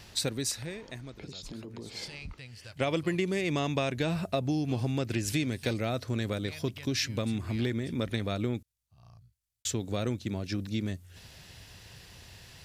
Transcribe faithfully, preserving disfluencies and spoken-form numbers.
Service है अहमद रजा। रावलपिंडी में इमाम बारगाह अबू मोहम्मद रिजवी में कल रात होने वाले खुदकुश बम हमले में मरने वालों सोगवारों की मौजूदगी में